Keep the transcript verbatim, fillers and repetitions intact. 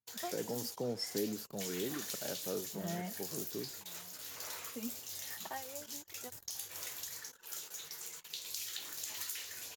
Pega uns conselhos com ele pra essas zonas é. de conforto. Sim. Aí ele...